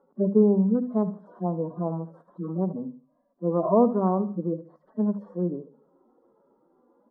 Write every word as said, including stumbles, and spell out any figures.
There being no chance of finding homes to live in, they were all drawn to this kind of city.